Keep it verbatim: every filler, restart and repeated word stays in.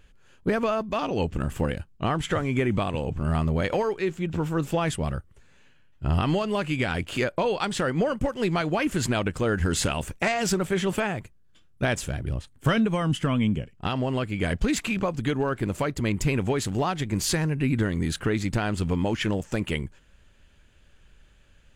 we have a bottle opener for you. Armstrong and Getty bottle opener on the way. Or if you'd prefer the fly swatter. Uh, I'm one lucky guy. Oh, I'm sorry. More importantly, my wife has now declared herself as an official fag. That's fabulous. Friend of Armstrong and Getty. I'm one lucky guy. Please keep up the good work in the fight to maintain a voice of logic and sanity during these crazy times of emotional thinking.